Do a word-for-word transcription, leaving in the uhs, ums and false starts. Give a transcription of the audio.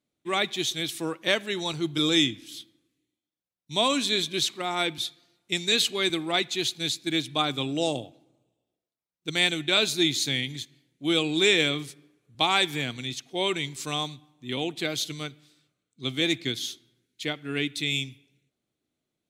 righteousness for everyone who believes. Moses describes in this way the righteousness that is by the law. The man who does these things will live by them. And he's quoting from the Old Testament, Leviticus chapter eighteen,